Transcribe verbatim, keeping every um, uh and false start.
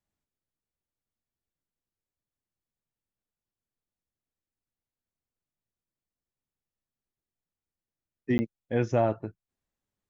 Sim, exato.